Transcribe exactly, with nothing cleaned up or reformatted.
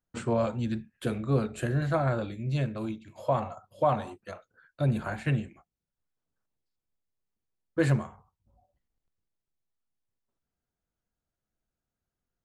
说你的整个全身上下的零件都已经换了，换了一遍了，但你还是你吗？为什么？